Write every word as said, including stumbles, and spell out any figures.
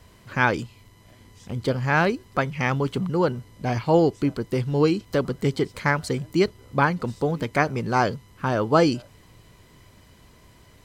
ហើយអញ្ចឹងហើយបញ្ហាមួយចំនួនដែលហូរពីប្រទេសមួយទៅប្រទេសជិតខាងផ្សេងទៀតបានកំពុងតែកើតមានឡើងហើយអ្វី